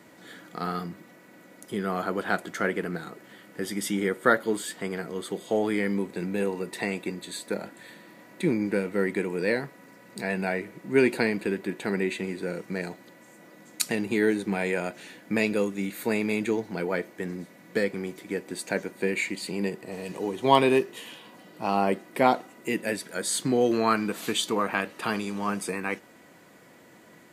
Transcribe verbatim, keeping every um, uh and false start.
um, you know, I would have to try to get them out. As you can see here, Freckles hanging out a little hole here, moved in the middle of the tank and just uh, doing uh, very good over there. And I really came to the determination he's a male. And here is my uh, Mango, the Flame Angel. My wife been begging me to get this type of fish. She's seen it and always wanted it. Uh, I got it as a small one. The fish store had tiny ones, and I